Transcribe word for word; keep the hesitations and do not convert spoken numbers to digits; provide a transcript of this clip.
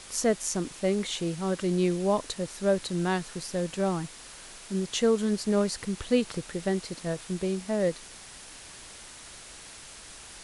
said something, she hardly knew what, her throat and mouth were so dry, and the children's noise completely prevented her from being heard.